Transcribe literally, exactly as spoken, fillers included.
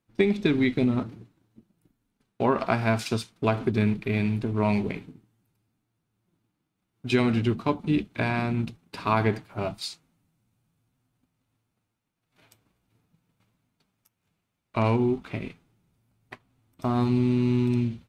think that we're gonna, or I have just plugged it in in the wrong way. Geometry to copy and target curves. Okay. Um,